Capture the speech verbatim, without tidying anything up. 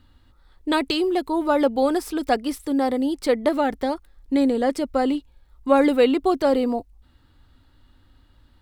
నా టీంలకు వాళ్ళ బోనస్లు తగ్గిస్తున్నారని చెడ్డ వార్త నేనెలా చెప్పాలి? వాళ్ళు వెళ్లిపోతారేమో.